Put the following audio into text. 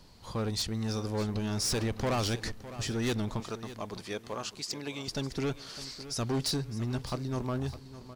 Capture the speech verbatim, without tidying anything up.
Chory z siebie niezadowolony, bo miałem serię porażek. Musi to jedną konkretną, albo dwie porażki z tymi legionistami, którzy zabójcy mnie napadli normalnie.